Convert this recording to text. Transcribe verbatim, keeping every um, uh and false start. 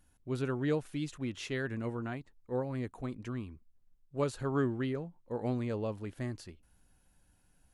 Was it a real feast we had shared an overnight, or only a quaint dream? Was Haru real, or only a lovely fancy?